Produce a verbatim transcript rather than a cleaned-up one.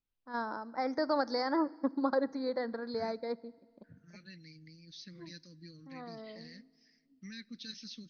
हाँ, एल्टो तो मत ले आना। मारुति एट हंड्रेड ले आएगा ही। अरे नहीं नहीं, उससे बढ़िया तो अभी ऑलरेडी है। हाँ। मैं कुछ ऐसे